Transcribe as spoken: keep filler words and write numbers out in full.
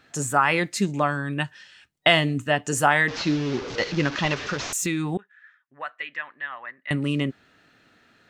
desire to learn and that desire to, you know, kind of pursue what they don't know and, and lean in.